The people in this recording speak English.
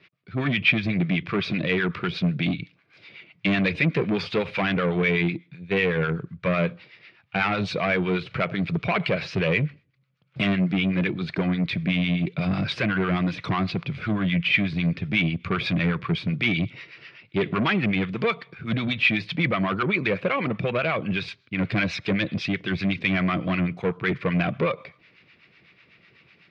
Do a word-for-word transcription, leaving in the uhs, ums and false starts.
who are you choosing to be, person A or person B? And I think that we'll still find our way there. But as I was prepping for the podcast today, and being that it was going to be uh, centered around this concept of who are you choosing to be, person A or person B, it reminded me of the book, Who Do We Choose to Be by Margaret Wheatley. I thought, oh, I'm going to pull that out and just, you know, kind of skim it and see if there's anything I might want to incorporate from that book.